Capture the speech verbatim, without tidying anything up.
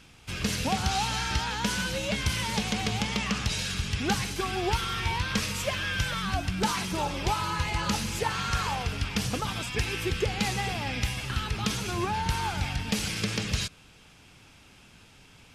Again, and I'm on the road.